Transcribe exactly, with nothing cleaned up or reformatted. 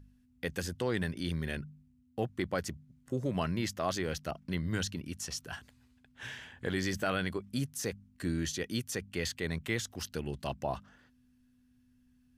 että se toinen ihminen oppii paitsi puhumaan niistä asioista, niin myöskin itsestään. Eli siis tällainen niin kuin itsekkyys ja itsekeskeinen keskustelutapa